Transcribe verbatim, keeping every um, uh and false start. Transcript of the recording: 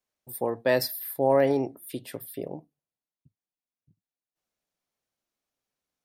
for Best Foreign Feature Film.